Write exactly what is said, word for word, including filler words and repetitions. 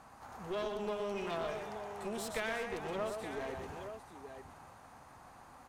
well-known uh, goose guide, and what else do you guide?